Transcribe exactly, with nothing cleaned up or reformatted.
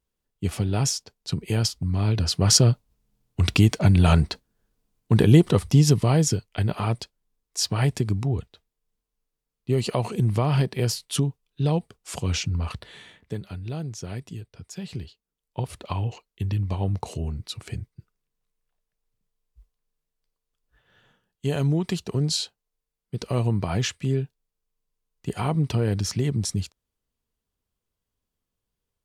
Ihr verlasst zum ersten Mal das Wasser und geht an Land und erlebt auf diese Weise eine Art zweite Geburt, die euch auch in Wahrheit erst zu Laubfröschen macht, denn an Land seid ihr tatsächlich oft auch in den Baumkronen zu finden. Ihr ermutigt uns mit eurem Beispiel, die Abenteuer des Lebens nicht